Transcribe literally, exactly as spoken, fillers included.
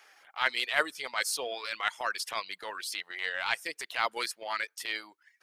I mean, everything in my soul and my heart is telling me go receiver here. I think the Cowboys want it too.